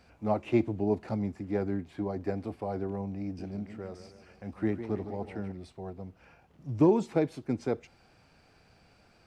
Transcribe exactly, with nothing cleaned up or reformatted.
not capable of coming together to identify their own needs and interests and create political alternatives for them. Those types of conceptions